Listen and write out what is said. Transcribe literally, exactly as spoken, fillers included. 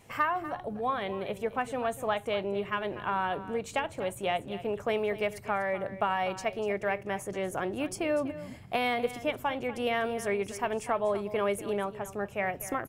Have one, if your question was selected and you haven't uh, reached out to us yet, you can claim your gift card by checking your direct messages on YouTube. And if you can't find your D Ms or you're just having trouble, you can always email customer care at smartphone